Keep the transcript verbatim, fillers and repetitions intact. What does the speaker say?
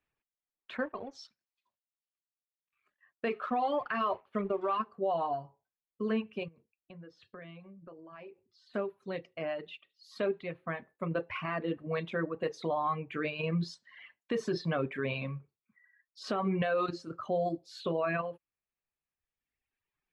turtles. They crawl out from the rock wall, blinking in the spring, the light so flint-edged, so different from the padded winter with its long dreams. This is no dream. Some nose the cold soil